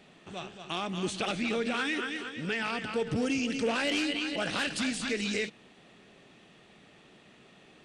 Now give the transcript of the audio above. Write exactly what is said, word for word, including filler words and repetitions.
आप मुस्ताफी हो जाएं, मैं आपको पूरी इंक्वायरी और हर चीज के लिए